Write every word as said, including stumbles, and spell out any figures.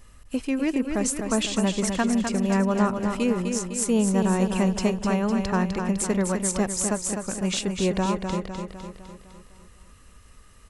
If you really press the question of his coming to me, I will not refuse, seeing that I can take my own time to consider what steps subsequently should be adopted.